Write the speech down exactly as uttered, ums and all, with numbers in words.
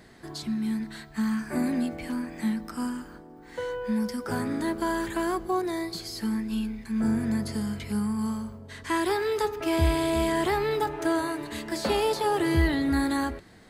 어쩌면 마음이 변할까. 모두가 날 바라보는 시선이 너무나 두려워. 아름답게 아름답던 그 시절을 난 앞